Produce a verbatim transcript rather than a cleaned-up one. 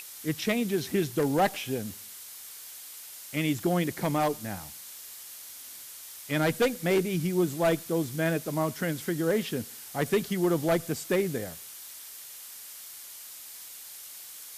It changes his direction, and he's going to come out now. And I think maybe he was like those men at the Mount Transfiguration. I think he would have liked to stay there.